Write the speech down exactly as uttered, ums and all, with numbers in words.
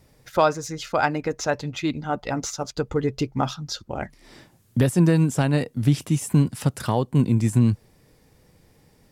bevor sie sich vor einiger Zeit entschieden hat, ernsthafte Politik machen zu wollen. Wer sind denn seine wichtigsten Vertrauten in diesem